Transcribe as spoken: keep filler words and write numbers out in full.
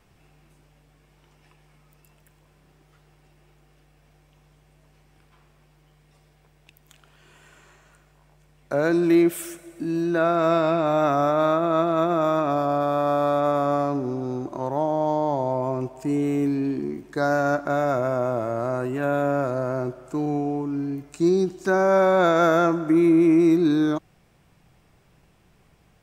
ألف لام را تلك آيات الكتاب